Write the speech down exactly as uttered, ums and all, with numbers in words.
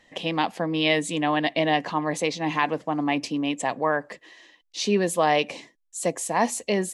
came up for me is, you know, in a, in a conversation I had with one of my teammates at work, she was like, success is